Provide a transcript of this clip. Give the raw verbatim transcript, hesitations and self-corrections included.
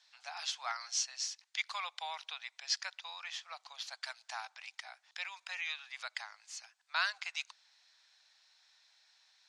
da Assuances, piccolo porto di pescatori sulla costa cantabrica, per un periodo di vacanza, ma anche di